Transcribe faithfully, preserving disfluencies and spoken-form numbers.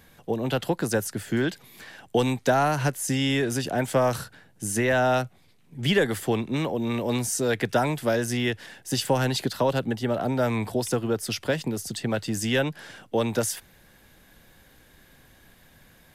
und unter Druck gesetzt gefühlt. Und da hat sie sich einfach sehr wiedergefunden und uns äh, gedankt, weil sie sich vorher nicht getraut hat, mit jemand anderem groß darüber zu sprechen, das zu thematisieren. Und das